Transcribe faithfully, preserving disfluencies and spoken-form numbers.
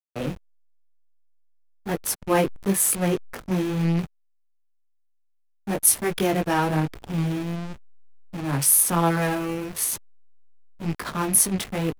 Okay. Let's wipe the slate clean. Let's forget about our pain and our sorrows and concentrate